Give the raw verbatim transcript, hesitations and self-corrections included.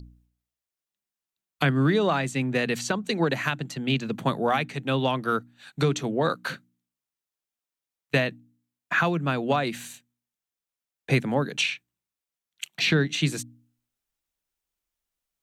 I'm realizing that if something were to happen to me to the point where I could no longer go to work, that how would my wife pay the mortgage? Sure, she's a